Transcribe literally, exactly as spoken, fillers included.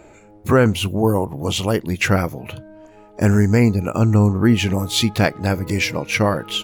Brem's world was lightly traveled and remained an unknown region on SeaTac navigational charts.